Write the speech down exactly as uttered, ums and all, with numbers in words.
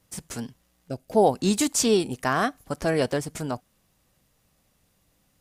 스푼 넣고 이 주치니까 버터를 여덟 스푼 넣고